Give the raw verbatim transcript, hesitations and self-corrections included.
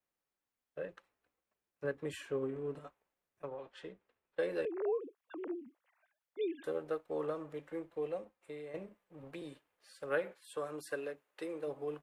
right? Let me show you the worksheet. Guys, I insert the column between column A and B, so, right? So I'm selecting the whole